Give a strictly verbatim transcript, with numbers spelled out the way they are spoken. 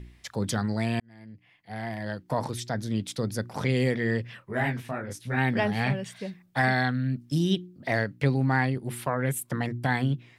com o John Lennon, uh, corre os Estados Unidos todos a correr, uh, Run, Forrest, Run, run não é? Forrest, yeah. um, e uh, pelo meio o Forrest também tem